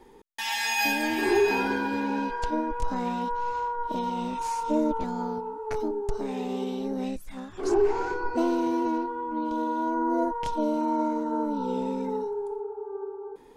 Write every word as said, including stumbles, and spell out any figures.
To play. If you don't come play with us, then we will kill you.